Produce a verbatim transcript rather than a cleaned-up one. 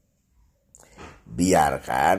Biarkan